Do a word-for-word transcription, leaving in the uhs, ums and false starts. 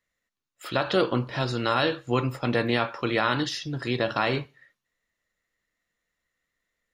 Flotte und Personal wurden von der Neapolitanischen Reederei